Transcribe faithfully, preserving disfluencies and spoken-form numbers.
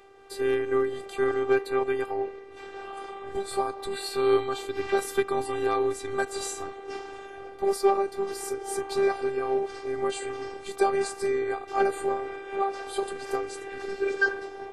C'est Loïc, le batteur de Yaro. Bonsoir à tous, euh, moi je fais des basses fréquences dans Yaro, c'est Mathis. Bonsoir à tous, c'est Pierre de Yaro, et moi je suis guitariste et à la fois, surtout guitariste.